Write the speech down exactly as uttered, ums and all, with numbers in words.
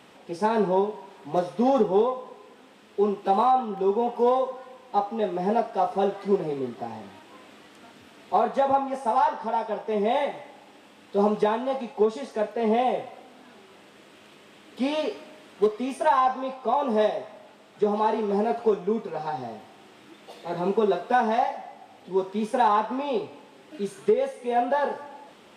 किसान हो, मजदूर हो, उन तमाम लोगों को अपने मेहनत का फल क्यों नहीं मिलता है। और जब हम ये सवाल खड़ा करते हैं तो हम जानने की कोशिश करते हैं कि वो तीसरा आदमी कौन है जो हमारी मेहनत को लूट रहा है। और हमको लगता है कि वो तीसरा आदमी इस देश के अंदर